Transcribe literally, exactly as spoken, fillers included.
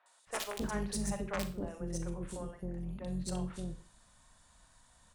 Several times his head dropped low as if it were falling, and he dozed off.